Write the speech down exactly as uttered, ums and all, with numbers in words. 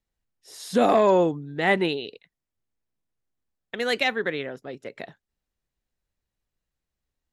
So many. I mean, like, everybody knows Mike Ditka.